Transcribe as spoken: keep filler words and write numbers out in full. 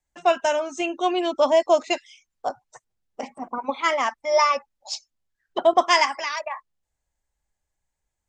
faltaron cinco minutos de cocción. Pues, vamos a la playa, vamos a la playa.